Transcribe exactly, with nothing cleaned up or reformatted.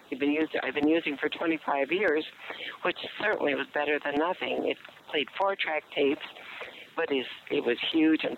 I've been, used, I've been using for twenty-five years, which certainly was better than nothing. It played four-track tapes, but is, it was huge and